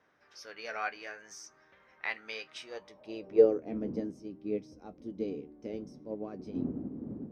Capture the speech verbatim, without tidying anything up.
So dear audience, and make sure to keep your emergency kits up to date. Thanks for watching.